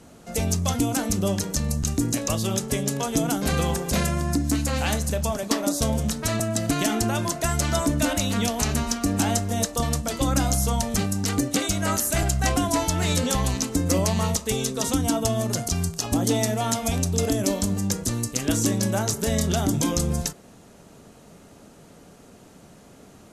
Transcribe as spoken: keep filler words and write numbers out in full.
Tiempo llorando, me paso el tiempo llorando a este pobre corazón que anda buscando cariño, a este torpe corazón inocente como un niño, romántico soñador, caballero aventurero en las sendas del amor.